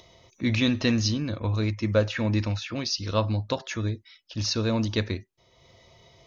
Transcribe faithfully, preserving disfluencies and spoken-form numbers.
Nguyễn Tenzin aurait été battu en détention et si gravement torturé qu'il serait handicapé.